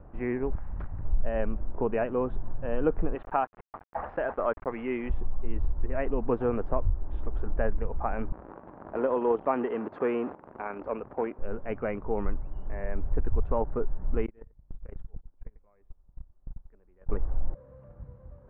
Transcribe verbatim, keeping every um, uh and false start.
as usual, um, called the eight laws. Uh, looking at this pack, setup that I'd probably use is the eight law buzzer on the top, just looks like a dead little pattern, a little Lawes Bandit in between, and on the point an egg laying cormorant. Um, typical twelve foot leader, space four finger guys, it's going to be deadly.